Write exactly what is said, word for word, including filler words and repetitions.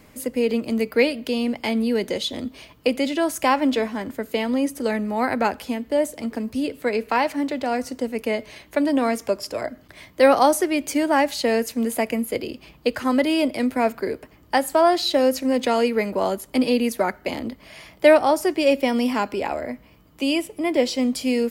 participating in the Great Game N U Edition, a digital scavenger hunt for families to learn more about campus and compete for a five hundred dollars certificate from the Norris Bookstore. There will also be two live shows from the Second City, a comedy and improv group, as well as shows from the Jolly Ringwalds, an eighties rock band. There will also be a family happy hour. These, in addition to